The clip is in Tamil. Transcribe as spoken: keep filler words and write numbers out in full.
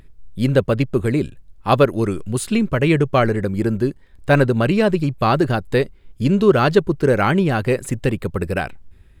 இந்த பதிப்புகளில், அவர் ஒரு முஸ்லீம் படையெடுப்பாளரிடம் இருந்து தனது மரியாதையைப் பாதுகாத்த இந்து ராஜபுத்திர ராணியாக சித்தரிக்கப்படுகிறார்.